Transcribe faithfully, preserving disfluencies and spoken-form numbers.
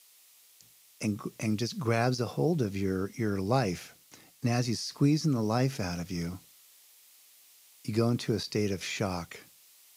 and and just grabs a hold of your, your life. And as he's squeezing the life out of you, you go into a state of shock.